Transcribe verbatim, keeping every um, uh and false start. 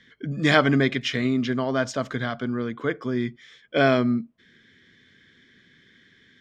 having to make a change and all that stuff could happen really quickly. Um,